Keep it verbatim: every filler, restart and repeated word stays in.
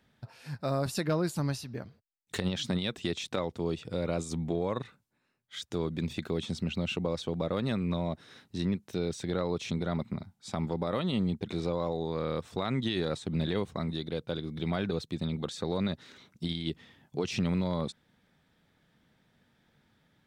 все голы сам о себе. Конечно, нет. Я читал твой разбор, что Бенфика очень смешно ошибалась в обороне, но «Зенит» сыграл очень грамотно сам в обороне, нейтрализовал фланги, особенно левый фланг, где играет Алекс Гримальдо, воспитанник Барселоны, и очень умно